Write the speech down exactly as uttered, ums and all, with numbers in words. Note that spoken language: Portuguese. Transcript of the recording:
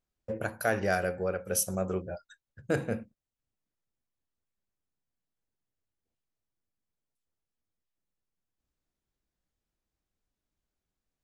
para calhar agora para essa madrugada.